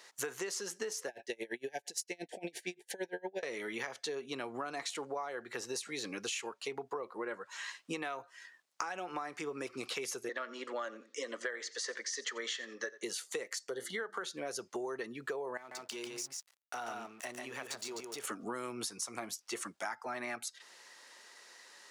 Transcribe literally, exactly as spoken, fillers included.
the this is this that day, or you have to stand twenty feet further away, or you have to, you know, run extra wire because of this reason, or the short cable broke or whatever. You know, I don't mind people making a case that they don't need one in a very specific situation that is fixed. But if you're a person who has a board and you go around to gigs um, and, and you have, have to deal with different rooms and sometimes different backline amps,